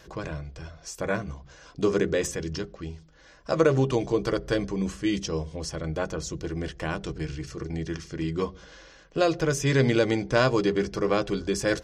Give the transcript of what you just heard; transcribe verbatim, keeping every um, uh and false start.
quaranta. Strano, dovrebbe essere già qui. Avrà avuto un contrattempo in ufficio o sarà andata al supermercato per rifornire il frigo. L'altra sera mi lamentavo di aver trovato il deserto